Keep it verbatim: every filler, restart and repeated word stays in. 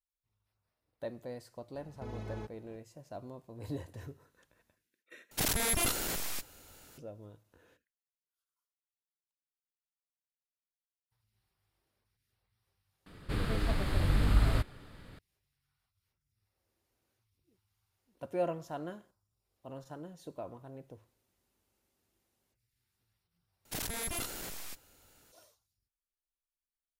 Tempe Scotland sama tempe Indonesia sama apa beda tuh? Sama. Tapi orang sana, orang sana suka makan itu.